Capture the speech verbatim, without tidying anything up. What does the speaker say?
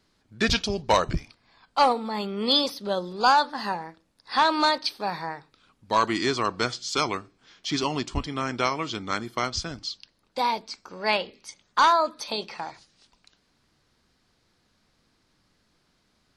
Digital Barbie. Oh, my niece will love her. How much for her? Barbie is our best seller. She's only twenty-nine dollars and ninety-five cents. That's great. I'll take her.